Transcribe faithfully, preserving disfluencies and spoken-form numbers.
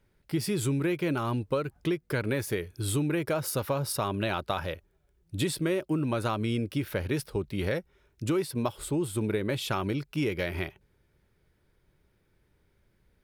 کسی زمرے کے نام پر کلک کرنے سے زمرے کا صفحہ سامنے آتا ہے جس میں ان مضامین کی فہرست ہوتی ہے جو اس مخصوص زمرے میں شامل کیے گئے ہیں۔